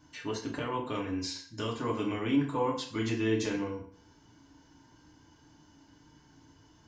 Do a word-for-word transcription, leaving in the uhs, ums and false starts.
She was to Carol Cummins, daughter of a Marine Corps brigadier general.